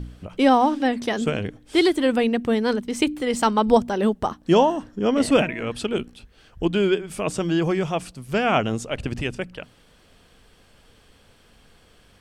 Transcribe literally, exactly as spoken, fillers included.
Ja, verkligen. Så är det ju. Det är lite det du var inne på innan, att vi sitter i samma båt allihopa. Ja, ja men så är det ju, absolut. Och du, fasen, vi har ju haft världens aktivitetevecka.